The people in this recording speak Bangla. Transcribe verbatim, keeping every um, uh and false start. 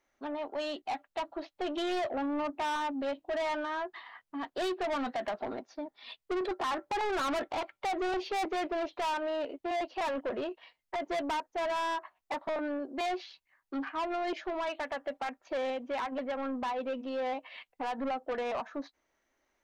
মানে ওই একটা খুঁজতে গিয়ে অন্যটা বের করে আনার আহ, এই প্রবণতাটা কমেছে। কিন্তু তারপরেও না, আমার একটা জিনিসে যে জিনিসটা আমি খে- খেয়াল করি, আহ, যে বাচ্চারা এখন বেশ ভালোই সময় কাটাতে পারছে। যে আগে যেমন বাইরে গিয়ে খেলাধুলা করে অসুস্থ